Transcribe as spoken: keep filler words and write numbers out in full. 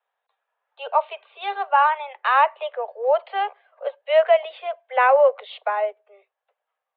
Die Offiziere waren in adlige rote und bürgerliche blaue gespalten.